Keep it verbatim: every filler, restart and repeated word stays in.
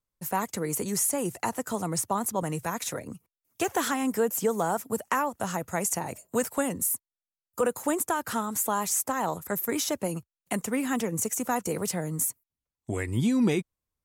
Factories that use safe, ethical, and responsible manufacturing. Get the high-end goods you'll love without the high price tag with Quince. Go to quince.com slash style for free shipping and three sixty-five day returns. When you make